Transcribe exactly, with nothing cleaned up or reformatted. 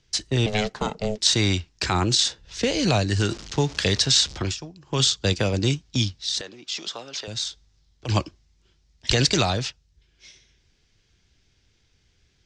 øh, velkommen til Karens ferielejlighed på Gretas pension hos Rikke og René i Sandevig syvogtredive halvfjerds Bornholm. Ganske live.